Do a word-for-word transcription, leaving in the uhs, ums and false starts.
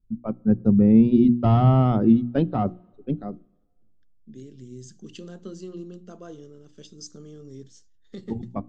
patinete também e tá, e tá em casa. Tá em casa. Beleza. Curtiu o Natanzinho Lima em Itabaiana, na festa dos caminhoneiros. Opa,